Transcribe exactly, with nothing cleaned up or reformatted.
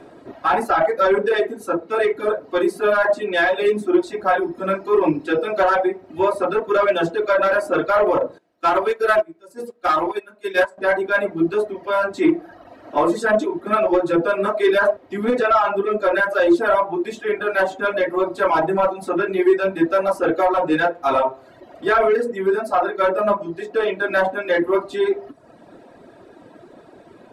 आणि साकेत अयोध्या येथील सत्तर एकर परिसराची न्यायालयीन सुरक्षेखाली उत्खनन करून जतन करावे व सदर पुरावे नष्ट करणाऱ्या सरकारवर कारवाई करावी। तसेच कारवाई न केल्यास त्या ठिकाणी बुद्ध स्तूपांची अवशेषांचे उत्खनन व जतन न केल्यास तीव्र जन आंदोलन करण्याचा इशारा बुद्धिस्ट इंटरनॅशनल नेटवर्कच्या माध्यमातून सदर निवेदन देताना सरकारला देण्यात आला। यावेळेस निवेदन सादर करताना बुद्धिस्ट इंटरनॅशनल नेटवर्कचे